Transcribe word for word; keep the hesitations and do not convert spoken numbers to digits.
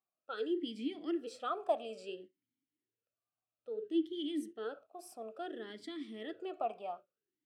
पानी पीजिए और विश्राम कर लीजिए। तोते की इस बात को सुनकर राजा हैरत में पड़ गया।